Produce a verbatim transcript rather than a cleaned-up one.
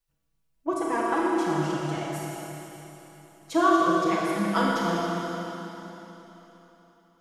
What about uncharged objects? Charged objects and uncharged